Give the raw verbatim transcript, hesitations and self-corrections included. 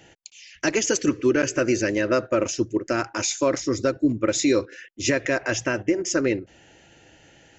Aquesta estructura està dissenyada per suportar esforços de compressió, ja que està densament